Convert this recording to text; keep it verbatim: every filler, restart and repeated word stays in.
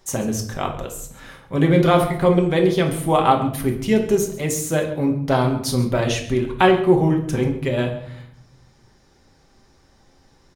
seines Körpers. Und ich bin drauf gekommen, wenn ich am Vorabend Frittiertes esse und dann zum Beispiel Alkohol trinke,